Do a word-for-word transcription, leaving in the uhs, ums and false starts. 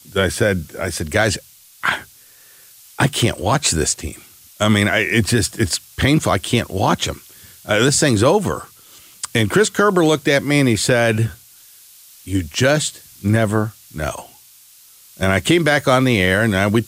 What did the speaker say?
I said, I said, guys, I can't watch this team. I mean, I, it's just, it's painful. I can't watch them. Uh, this thing's over. And Chris Kerber looked at me and he said, you just never know. And I came back on the air and I, we